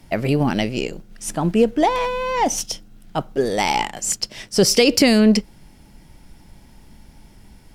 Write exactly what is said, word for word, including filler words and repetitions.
every one of you. It's going to be a blast, a blast. So stay tuned.